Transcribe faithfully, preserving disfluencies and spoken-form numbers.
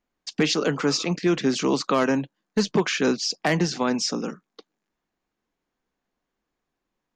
Special interests include his rose garden, his bookshelves and his wine cellar.